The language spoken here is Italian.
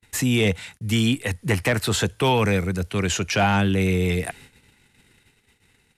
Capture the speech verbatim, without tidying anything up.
di, eh, del terzo settore, il redattore sociale